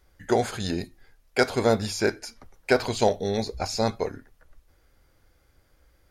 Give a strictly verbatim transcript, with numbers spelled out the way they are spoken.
Rue Camphrier, quatre-vingt-dix-sept, quatre cent onze à Saint-Paul